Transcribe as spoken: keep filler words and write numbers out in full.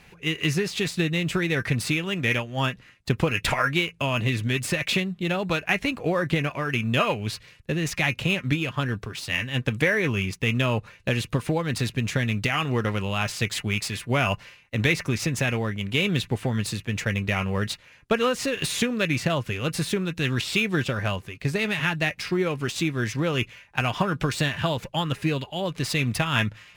is this just an injury they're concealing? They don't want to put a target on his midsection, you know? But I think Oregon already knows that this guy can't be one hundred percent. At the very least, they know that his performance has been trending downward over the last six weeks as well. And basically, since that Oregon game, his performance has been trending downwards. But let's assume that he's healthy. Let's assume that the receivers are healthy, because they haven't had that trio of receivers really at one hundred percent health on the field all at the same time.